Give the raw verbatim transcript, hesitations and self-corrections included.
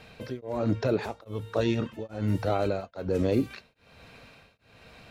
تستطيع أن تلحق بالطير وأنت على قدميك.